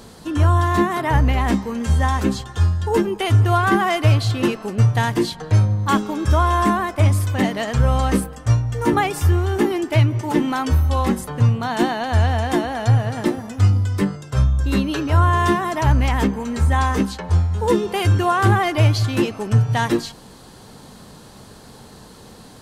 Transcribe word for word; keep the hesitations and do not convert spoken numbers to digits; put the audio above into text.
Inimioara mea, cum zaci, cum te doare și cum taci. Acum toate-s fără rost, nu mai suntem cum am fost, mă. Inimioara mea, cum zaci, cum te doare și cum taci.